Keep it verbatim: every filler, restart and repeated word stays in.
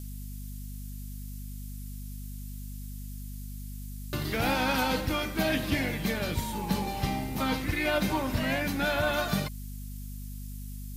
Κάτω τα χέρια σου μακριά από μένα.